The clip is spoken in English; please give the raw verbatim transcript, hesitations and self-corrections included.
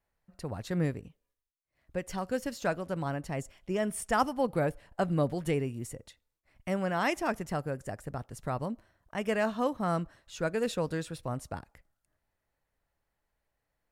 to watch a movie. But telcos have struggled to monetize the unstoppable growth of mobile data usage. And when I talk to telco execs about this problem, I get a ho-hum, shrug of the shoulders response back.